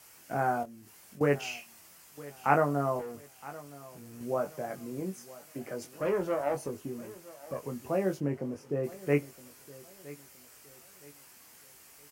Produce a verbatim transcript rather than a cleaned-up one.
um, which I don't know what that means, because players are also human. But when players make a mistake, they